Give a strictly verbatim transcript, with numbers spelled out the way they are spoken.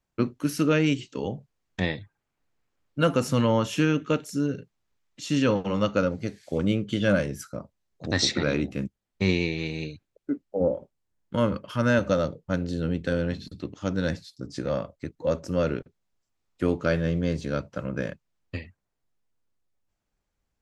ルックスがいい人、ええ。なんかその就活市場の中でも結構人気じゃないですか。広告確かに。代理店。ええ、結構、まあ、華やかな感じの見た目の人とか派手な人たちが結構集まる業界のイメージがあったので、ええ。